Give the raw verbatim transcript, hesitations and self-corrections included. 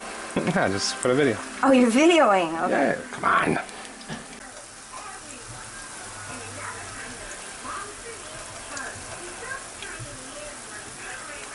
Yeah, just for the video. Oh, you're videoing? Okay. Yeah, come on.